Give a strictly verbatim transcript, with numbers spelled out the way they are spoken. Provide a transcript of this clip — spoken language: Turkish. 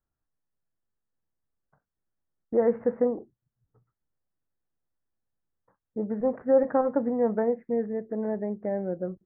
Ya işte sen ya bizimkileri kanka bilmiyorum. Ben hiç mezuniyetlerine denk gelmedim.